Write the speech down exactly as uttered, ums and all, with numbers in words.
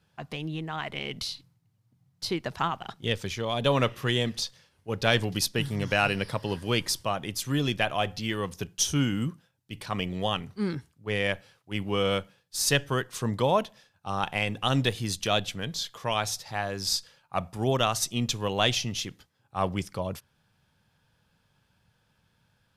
I've been united to the Father. Yeah, for sure. I don't want to preempt what Dave will be speaking about in a couple of weeks, but it's really that idea of the two becoming one, mm. where we were separate from God uh, and under his judgment, Christ has uh, brought us into relationship uh, with God.